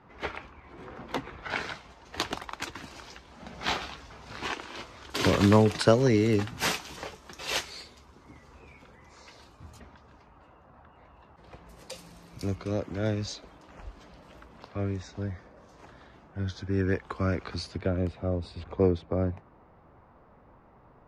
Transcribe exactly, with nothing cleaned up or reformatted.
Got an old telly here. Look at that, guys. Obviously, it has to be a bit quiet because the guy's house is close by.